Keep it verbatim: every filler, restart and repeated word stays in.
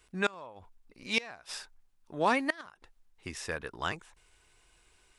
No, yes. Why not? He said at length.